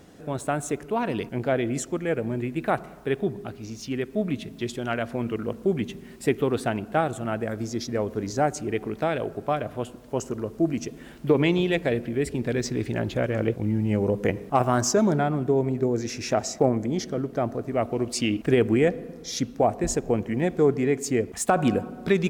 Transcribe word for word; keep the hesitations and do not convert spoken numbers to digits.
constant sectoarele în care riscurile rămân ridicate, precum achizițiile publice, gestionarea fondurilor publice, sectorul sanitar, zona de avize și de autorizații, recrutarea, ocuparea posturilor publice, domeniile care privesc interesele financiare ale Uniunii Europene. Avansăm în anul două mii douăzeci și șase, convinși că lupta împotriva corupției trebuie și poate să continue pe o direcție stabilă, predictibilă,